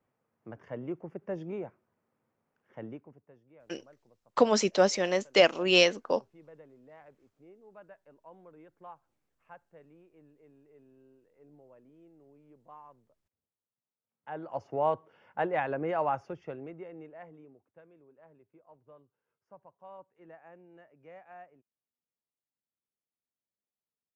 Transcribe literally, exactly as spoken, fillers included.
como situaciones de riesgo. الأصوات الإعلامية أو على السوشيال ميديا إن الأهلي مكتمل والأهلي فيه أفضل صفقات إلى أن جاء